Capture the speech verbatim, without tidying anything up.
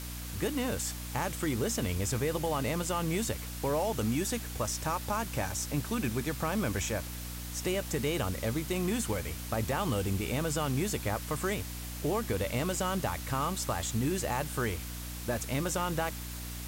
Good news. Ad-free listening is available on Amazon Music for all the music plus top podcasts included with your Prime membership. Stay up to date on everything newsworthy by downloading the Amazon Music app for free or go to amazon dot com slash news ad free. That's amazon dot com